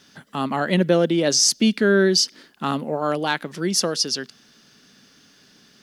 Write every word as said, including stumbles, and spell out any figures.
um, our inability as speakers, um, or our lack of resources or